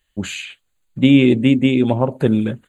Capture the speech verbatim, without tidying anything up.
وش دي دي دي مهارة ال-